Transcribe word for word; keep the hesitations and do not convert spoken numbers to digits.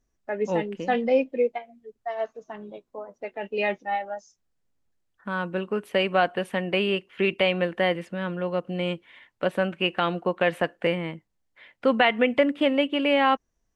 कभी सन okay. Sunday ही free time मिलता है तो संडे को ऐसे कर लिया ट्राई बस। हाँ बिल्कुल सही बात है, संडे ही एक फ्री टाइम मिलता है जिसमें हम लोग अपने पसंद के काम को कर सकते हैं। तो बैडमिंटन खेलने के लिए आप